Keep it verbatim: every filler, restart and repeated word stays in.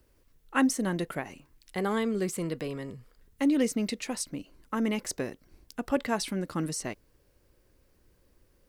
I'm Sunanda Creagh. And I'm Lucinda Beeman. And you're listening to Trust Me, I'm an Expert, a podcast from The Conversation.